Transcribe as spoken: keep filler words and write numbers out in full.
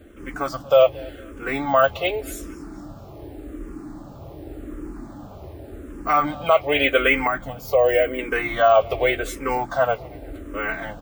because of the lane markings. Um, not really the lane markings, sorry, I mean the uh, the way the snow kind of uh,